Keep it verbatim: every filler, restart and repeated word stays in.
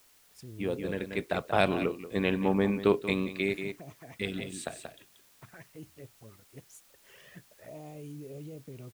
y va a tener que taparlo en el momento en que él sale. Ay, por Dios. Ay, oye, pero